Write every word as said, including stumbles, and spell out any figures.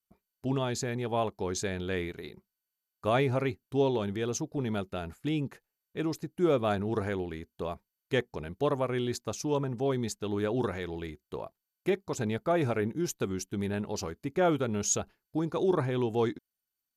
punaiseen ja valkoiseen leiriin. Kaihari, tuolloin vielä sukunimeltään Flink, edusti Työväen Urheiluliittoa, Kekkonen porvarillista Suomen voimistelu- ja urheiluliittoa. Kekkosen ja Kaiharin ystävystyminen osoitti käytännössä, kuinka urheilu voi